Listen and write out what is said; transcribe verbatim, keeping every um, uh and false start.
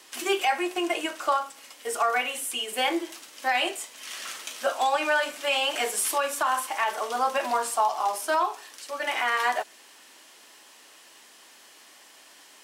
You think everything that you cooked is already seasoned, right? The only really thing is the soy sauce adds a little bit more salt also. So we're going to add